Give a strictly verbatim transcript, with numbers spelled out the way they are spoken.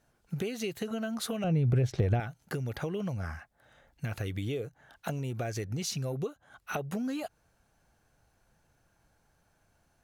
बे जेथोगोनां सनानि ब्रेसलेटआ गोमोथावल' नङा, नाथाय बेयो आंनि बाजेटनि सिङावबो आबुङै